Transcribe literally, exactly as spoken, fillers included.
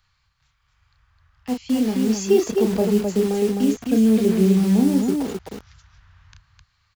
афина внеси эту композицию в мою избранную любимую музыку